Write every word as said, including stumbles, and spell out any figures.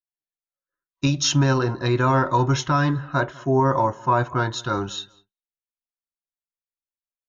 Each mill in Idar Oberstein had four or five grindstones.